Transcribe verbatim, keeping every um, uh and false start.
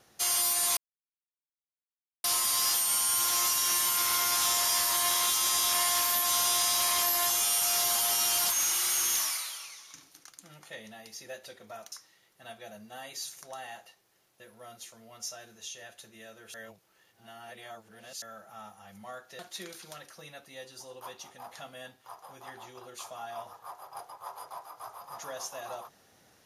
Okay, now you see that took about, and I've got a nice flat that runs from one side of the shaft to the other. So uh, I marked it. Too, if you want to clean up the edges a little bit, you can come in with your jeweler's file, dress that up.